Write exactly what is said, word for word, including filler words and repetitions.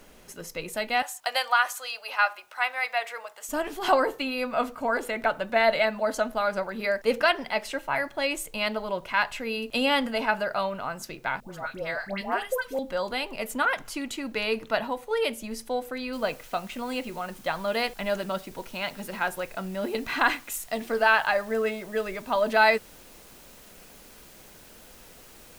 the space, I guess. And then lastly, we have the primary bedroom with the sunflower theme. Of course, they've got the bed and more sunflowers over here. They've got an extra fireplace and a little cat tree, and they have their own ensuite bathroom right here. And that is the full building. It's not too, too big, but hopefully it's useful for you, like functionally, if you wanted to download it. I know that most people can't because it has like a million packs, and for that, I really, really apologize.